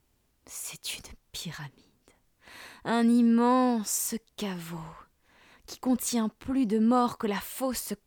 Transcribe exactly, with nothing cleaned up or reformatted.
C'est une pyramide, un immense caveau qui contient plus de morts que la fosse